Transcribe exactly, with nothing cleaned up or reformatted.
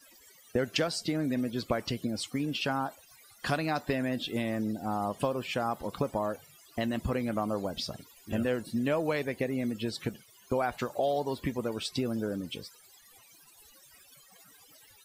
They're just stealing the images by taking a screenshot, cutting out the image in uh, Photoshop or clip art, and then putting it on their website. Yeah. And there's no way that Getty Images could go after all those people that were stealing their images.